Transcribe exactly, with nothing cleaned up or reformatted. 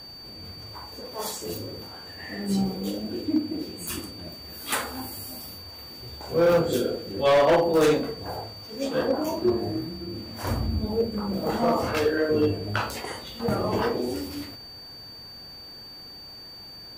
Well, well, hopefully. Early.